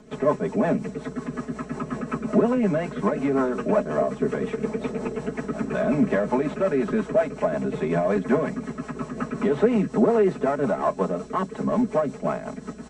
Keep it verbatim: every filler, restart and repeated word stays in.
Catastrophic winds. Willie makes regular weather observations, and then carefully studies his flight plan to see how he's doing. You see, Willie started out with an optimum flight plan.